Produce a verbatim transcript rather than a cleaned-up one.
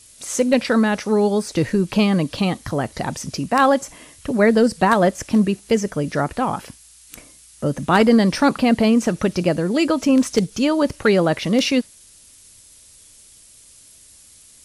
signature match rules to who can and can't collect absentee ballots, to where those ballots can be physically dropped off. Both the Biden and Trump campaigns have put together legal teams to deal with pre-election issues.